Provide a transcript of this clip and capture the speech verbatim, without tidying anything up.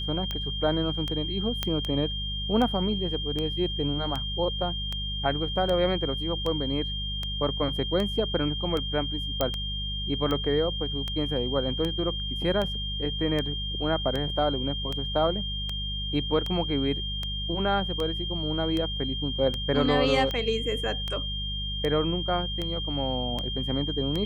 personas que sus planes no son tener hijos, sino tener una familia, se podría decir, tener una mascota, algo estable. Obviamente los hijos pueden venir por consecuencia, pero no es como el plan principal. Y por lo que veo, pues tú piensas igual. Entonces tú lo que quisieras es tener una pareja estable, un esposo estable y poder como que vivir una, se puede decir como una vida feliz junto a él. Pero Una lo, vida lo- feliz, exacto. pero nunca has tenido como el pensamiento de tener un hijo.